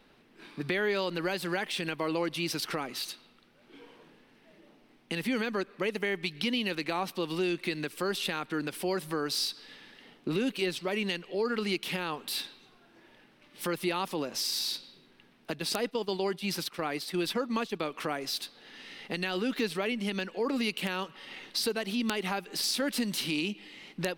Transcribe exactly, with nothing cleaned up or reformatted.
the burial and the resurrection of our Lord Jesus Christ. And if you remember, right at the very beginning of the Gospel of Luke, in the first chapter, in the fourth verse, Luke is writing an orderly account for Theophilus, a disciple of the Lord Jesus Christ, who has heard much about Christ. And now Luke is writing him an orderly account so that he might have certainty that